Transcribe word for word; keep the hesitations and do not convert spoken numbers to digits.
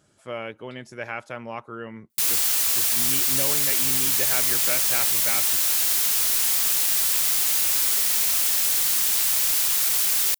uh, going into the halftime locker room, just, just need, knowing that you need to have your best half of basketball.